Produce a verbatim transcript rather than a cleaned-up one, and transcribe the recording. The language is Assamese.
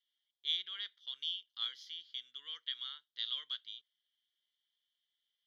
এইদৰে ফণী, আৰ্চি, সেন্দুৰৰ টেমা, তেলৰ বাতি